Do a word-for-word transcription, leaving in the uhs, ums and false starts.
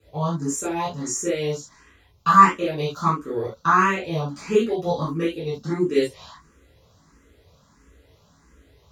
on the side and says, I am a conqueror. I am capable of making it through this.